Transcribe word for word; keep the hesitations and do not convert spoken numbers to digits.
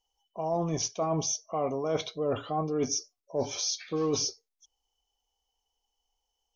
Only stumps are left where hundreds of spruce